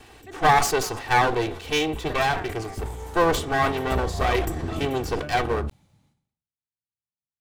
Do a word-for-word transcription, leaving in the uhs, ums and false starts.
process of how they came to that, because it's the first monumental site humans have ever